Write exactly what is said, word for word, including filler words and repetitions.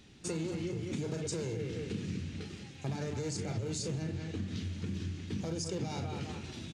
से ये बच्चे हमारे देश का भविष्य हैं और इसके बाद